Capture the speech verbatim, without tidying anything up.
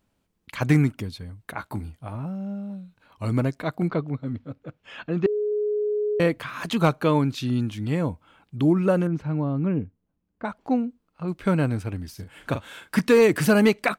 가득 느껴져요. 까꿍이. 아, 얼마나 까꿍까꿍하면. 아니, 근데 아주 가까운 지인 중에요. 놀라는 상황을 까꿍 하고 표현하는 사람이 있어요. 그러니까 그때 그 사람이 까